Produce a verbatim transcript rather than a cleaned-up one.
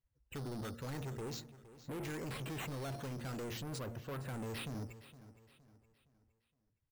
through Bloomberg Philanthropies. Major institutional left-wing foundations like the Ford Foundation